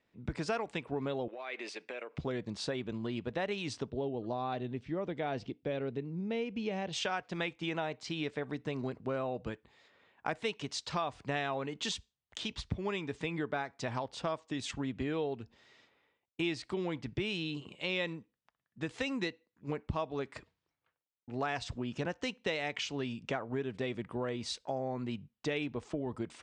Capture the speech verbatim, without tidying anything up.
because I don't think Romello White is a better player than Saben Lee, but that eased the blow a lot. And if your other guys get better, then maybe you had a shot to make the N I T if everything went well. But I think it's tough now, and it just keeps pointing the finger back to how tough this rebuild is going to be. And the thing that went public last week, and I think they actually got rid of David Grace on the day before Good